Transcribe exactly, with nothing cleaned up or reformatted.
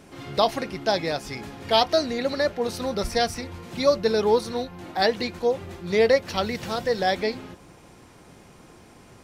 ਦਫ਼ਨ ਕੀਤਾ ਗਿਆ ਸੀ। ਕਾਤਲ ਨੀਲਮ ਨੇ ਪੁਲਿਸ ਨੂੰ ਦੱਸਿਆ ਸੀ ਕਿ ਉਹ ਦਿਲਰੋਜ਼ ਨੂੰ ਐਲਡੀਕੋ ਨੇੜੇ ਖਾਲੀ ਥਾਂ ਤੇ ਲੈ ਗਈ